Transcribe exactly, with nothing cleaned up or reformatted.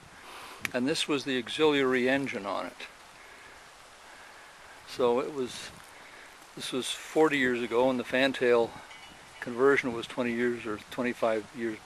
and this was the auxiliary engine on it. So it was, this was forty years ago, and the fantail conversion was twenty years or twenty-five years